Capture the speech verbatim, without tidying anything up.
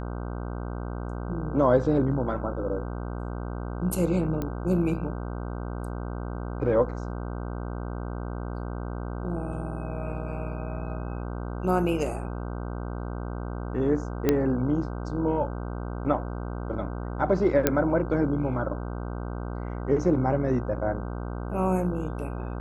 No, ese es el mismo Mark Zuckerberg. ¿En serio? No, es el mismo. Creo que sí. Uh, no, ni idea. Es el mismo... No, perdón. Ah, pues sí, el Mar Muerto es el mismo mar. Es el mar Mediterráneo. No, el Mediterráneo.